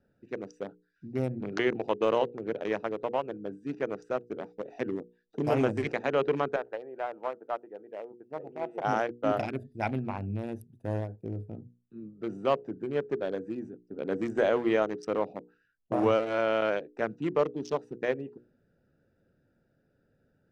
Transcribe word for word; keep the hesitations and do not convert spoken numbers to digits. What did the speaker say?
المزيكا نفسها، جامد. من غير مخدرات، من غير اي حاجه. طبعا المزيكا نفسها بتبقى ح- حلوه. طول ما ايوه، المزيكا حلوه، طول ما انت هتلاقيني، لا الفايب بتاعتي جميله قوي، بالظبط، هتعرف بتلاقيني تاخد قاعد مبسوط، ب- عارف تتعامل مع الناس بتاع كده، فاهم. بالظبط. الدنيا بتبقى لذيذه، بتبقى لذيذه قوي يعني بصراحه. فاهم. وكان في برضو شخص تاني